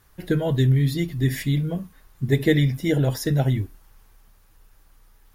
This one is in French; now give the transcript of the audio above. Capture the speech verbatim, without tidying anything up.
directement des musiques des films desquels ils tirent leurs scénarios.